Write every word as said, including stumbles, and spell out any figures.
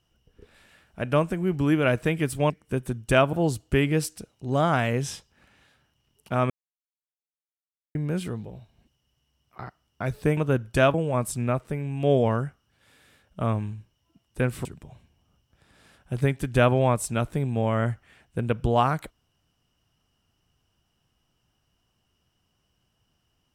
I don't think we believe it. I think it's one that the devil's biggest lies um, miserable. I, I think the devil wants nothing more um, than for miserable. I think the devil wants nothing more than to block